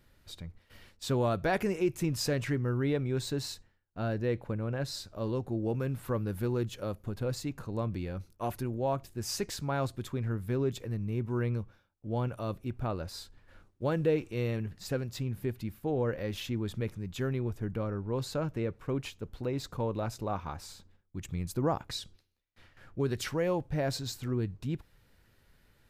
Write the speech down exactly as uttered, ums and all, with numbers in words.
Interesting. So uh, back in the eighteenth century, Maria Musis uh, de Quinones, a local woman from the village of Potosi, Colombia, often walked the six miles between her village and the neighboring one of Ipiales. One day in seventeen fifty-four, as she was making the journey with her daughter Rosa, they approached the place called Las Lajas, which means the rocks, where the trail passes through a deep